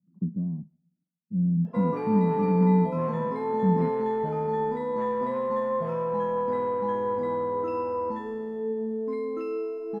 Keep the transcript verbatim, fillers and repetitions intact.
click off. And you know,